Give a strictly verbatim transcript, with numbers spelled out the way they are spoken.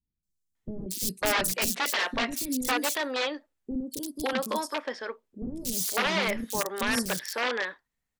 etcétera. Pues, creo que también uno como profesor puede formar personas